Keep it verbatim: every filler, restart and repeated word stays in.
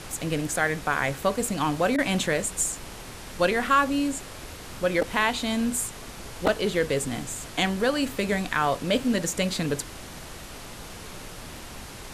and getting started by focusing on what are your interests, what are your hobbies, what are your passions, what is your business, and really figuring out, making the distinction between